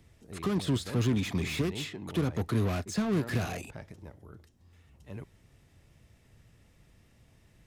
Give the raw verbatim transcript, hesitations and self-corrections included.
W końcu stworzyliśmy sieć, która pokryła cały kraj.